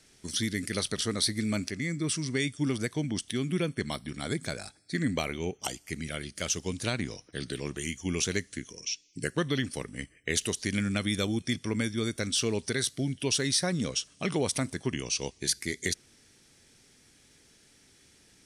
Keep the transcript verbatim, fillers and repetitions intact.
Coinciden que las personas siguen manteniendo sus vehículos de combustión durante más de una década. Sin embargo, hay que mirar el caso contrario, el de los vehículos eléctricos. De acuerdo al informe, estos tienen una vida útil promedio de tan solo tres punto seis años. Algo bastante curioso es que